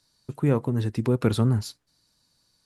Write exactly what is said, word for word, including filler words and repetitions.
Cuidado con ese tipo de personas.